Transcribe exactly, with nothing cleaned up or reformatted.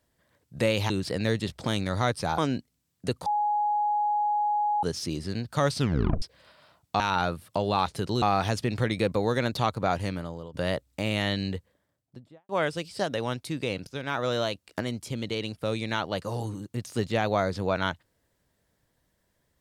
they have, and they're just playing their hearts out. On the this season, Carson have a lot to lose. Uh, has been pretty good, but we're going to talk about him in a little bit. And the Jaguars, like you said, they won two games. They're not really like an intimidating foe. You're not like, oh, it's the Jaguars or whatnot.